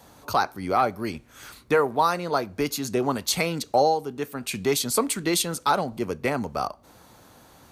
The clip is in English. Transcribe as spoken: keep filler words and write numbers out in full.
clap for you. I agree. They're whining like bitches. They want to change all the different traditions. Some traditions I don't give a damn about.